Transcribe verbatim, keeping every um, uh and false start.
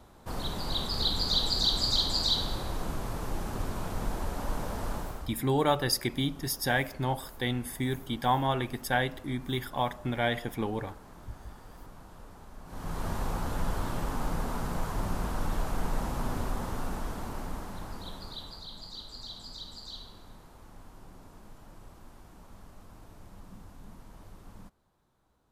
Die Flora des Gebietes zeigt noch den für die damalige Zeit üblich artenreiche Flora.